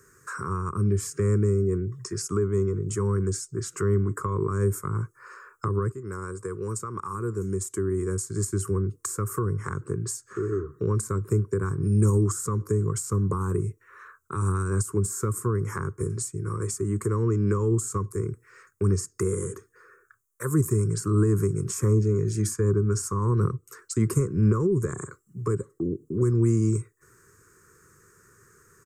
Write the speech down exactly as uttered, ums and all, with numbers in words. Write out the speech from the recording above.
uh, understanding and just living and enjoying this this dream we call life, I I recognize that once I'm out of the mystery, that's this is when suffering happens. Mm-hmm. Once I think that I know something or somebody, uh, that's when suffering happens. You know, they say you can only know something when it's dead. Everything is living and changing, as you said in the sauna. So you can't know that. But when we